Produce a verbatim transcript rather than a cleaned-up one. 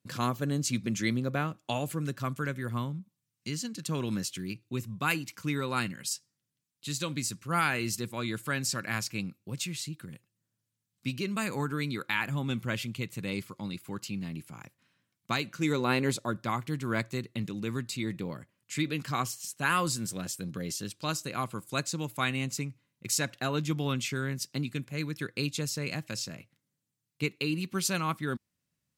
confidence you've been dreaming about, all from the comfort of your home, isn't a total mystery with Byte clear aligners. Just don't be surprised if all your friends start asking, what's your secret? Begin by ordering your at-home impression kit today for only fourteen ninety-five dollars. Byte clear aligners are doctor-directed and delivered to your door. Treatment costs thousands less than braces, plus they offer flexible financing, accept eligible insurance, and you can pay with your H S A F S A. Get eighty percent off your